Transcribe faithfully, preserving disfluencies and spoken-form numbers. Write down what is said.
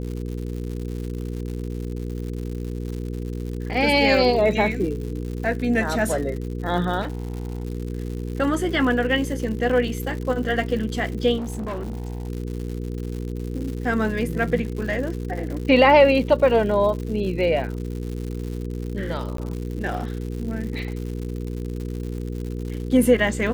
Eh, es así. Al pinochazo. Ajá. ¿Cómo se llama una organización terrorista contra la que lucha James Bond? Jamás me he visto una película de esos, pero... Sí las he visto, pero no, ni idea. No. No. Bueno. ¿Quién será ese